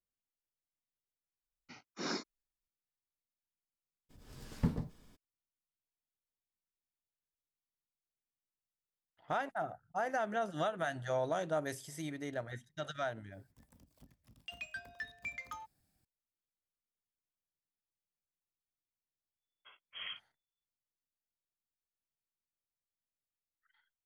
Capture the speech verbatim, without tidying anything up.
Hala, hala biraz var bence o olay da eskisi gibi değil ama eski tadı vermiyor.